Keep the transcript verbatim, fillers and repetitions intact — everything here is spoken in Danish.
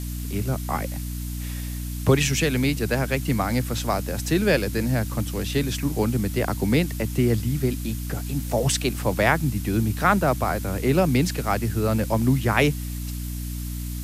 eller ej. På de sociale medier, der har rigtig mange forsvaret deres tilvalg af den her kontroversielle slutrunde med det argument, at det alligevel ikke gør en forskel for hverken de døde migrantarbejdere eller menneskerettighederne, om nu jeg